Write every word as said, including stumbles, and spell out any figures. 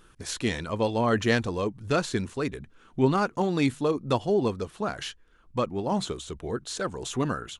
The skin of a large antelope, thus inflated, will not only float the whole of the flesh, but will also support several swimmers.